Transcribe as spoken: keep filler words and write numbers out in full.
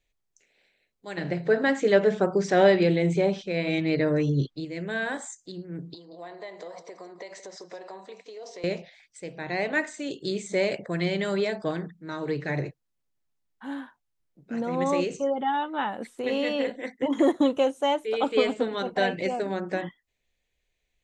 Bueno, después Maxi López fue acusado de violencia de género y, y demás, y, y Wanda en todo este contexto súper conflictivo se separa de Maxi y se pone de novia con Mauro Icardi. ¡Ah! ¿Hasta ahí me No, qué seguís? drama. Sí. ¿Qué es esto? Sí, sí, es un montón, es un Cualquier. montón.